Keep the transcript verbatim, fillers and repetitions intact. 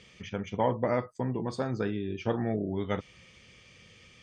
مش مش هتقعد بقى في فندق مثلا زي شرم وغردقة